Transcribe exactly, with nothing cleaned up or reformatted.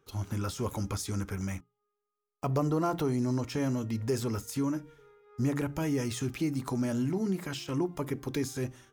nella sua compassione per me. Abbandonato in un oceano di desolazione, mi aggrappai ai suoi piedi come all'unica scialuppa che potesse